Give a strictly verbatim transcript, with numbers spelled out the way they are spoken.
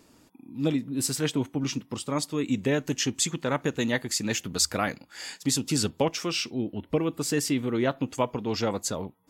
нали, се среща в публичното пространство е идеята, че психотерапията е някакси нещо безкрайно. В смисъл, ти започваш от първата сесия и вероятно това продължава цял,